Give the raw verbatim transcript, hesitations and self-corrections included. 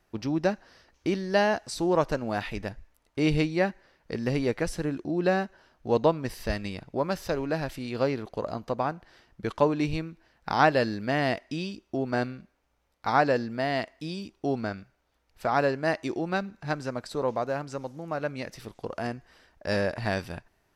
موجودة إلا صورة واحدة، إيه هي؟ اللي هي كسر الأولى وضم الثانية، ومثلوا لها في غير القرآن طبعا بقولهم على الماء أمم، على الماء أمم. فعلى الماء أمم همزة مكسورة وبعدها همزة مضمومة لم يأتي في القرآن آه هذا.